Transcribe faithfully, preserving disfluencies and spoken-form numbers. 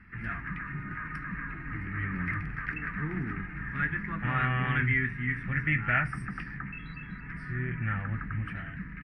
No. Ooh. Well, I just love how um, I want to use use. Would it be best to no? We'll, we'll try it.